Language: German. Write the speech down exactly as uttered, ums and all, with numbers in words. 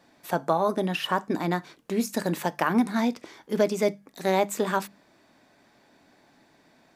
verborgene Schatten einer düsteren Vergangenheit über diese rätselhaften